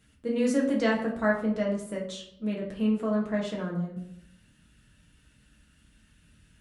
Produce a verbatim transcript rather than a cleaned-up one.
The news of the death of Parfen Denisovich made a painful impression on him.